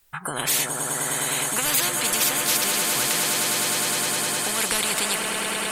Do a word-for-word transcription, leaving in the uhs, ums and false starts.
Глаза. Глазам пятьдесят четыре года. У Маргариты не...